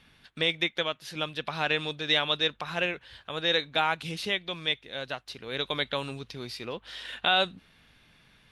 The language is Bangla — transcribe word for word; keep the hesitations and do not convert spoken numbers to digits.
মেঘ দেখতে পাচ্ছিলাম যে পাহাড়ের মধ্যে দিয়ে আমাদের পাহাড়ের আমাদের গা ঘেঁষে একদম মেঘ আহ, যাচ্ছিল, এরকম একটা অনুভূতি হয়েছিল।